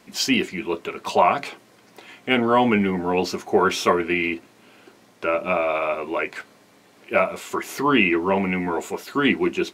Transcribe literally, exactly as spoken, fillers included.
see if you looked at a clock. And Roman numerals, of course, are the, the uh, like, uh, for three, a Roman numeral for three would just